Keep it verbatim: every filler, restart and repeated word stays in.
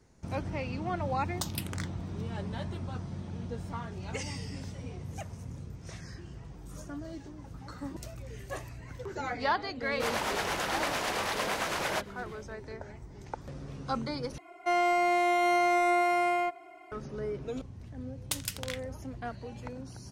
Okay, you want a water? Yeah, nothing but Dasani. I don't want fish. Somebody do Sorry. Y'all did great. The cart was right there. Update is late. I'm looking for some apple juice.